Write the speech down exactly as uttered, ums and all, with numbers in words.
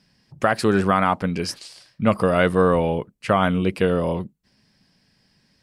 Brax will just run up and just knock her over or try and lick her or